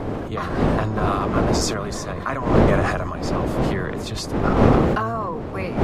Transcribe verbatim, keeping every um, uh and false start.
Yeah, and uh, I'm not necessarily saying, I don't want to get ahead of myself here. It's just... Uh, oh, wait.